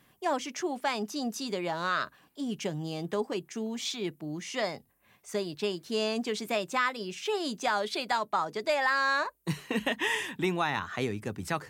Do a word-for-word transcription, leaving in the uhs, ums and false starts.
要是触犯禁忌的人啊，一整年都会诸事不顺。所以这一天就是在家里睡觉睡到饱就对啦。另外啊，还有一个比较可